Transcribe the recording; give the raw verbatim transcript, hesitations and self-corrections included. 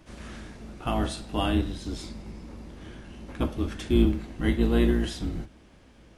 Power supply uses a couple of tube regulators and